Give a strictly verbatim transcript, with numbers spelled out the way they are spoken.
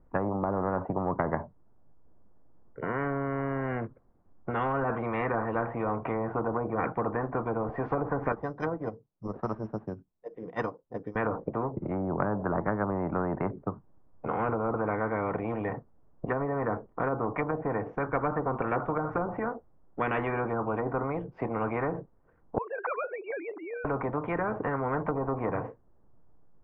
hay un mal olor así como caca. Mm, no, la primera, el ácido, aunque eso te puede quemar por dentro, pero si es solo sensación, creo yo. No es solo sensación. El primero, el primero. ¿Y tú? Sí, igual el de la caca me lo detesto. No, el olor de la caca es horrible. Ya, mira, mira, ahora tú, ¿qué prefieres? ¿Ser capaz de controlar tu cansancio? Bueno, yo creo que no podrías dormir si no lo quieres. O ser capaz de que alguien diga lo que tú quieras en el momento que tú quieras.